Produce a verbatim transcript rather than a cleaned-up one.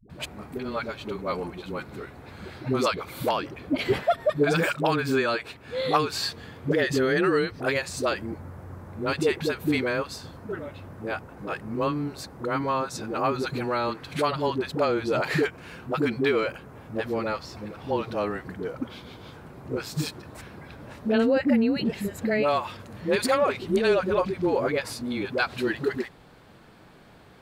I feel like I should talk about what we just went through. It was like a fight. It was like, honestly, like, I was, okay, so we're in a room, I guess, like, ninety-eight percent females. Pretty much. Yeah, like mums, grandmas, and I was looking around, trying to hold this pose that I, could, I couldn't do it. Everyone else in the whole entire room could do it. It was just, you gotta work on your weaknesses, Craig. Oh, it was kind of like, you know, like a lot of people, I guess, you adapt really quickly.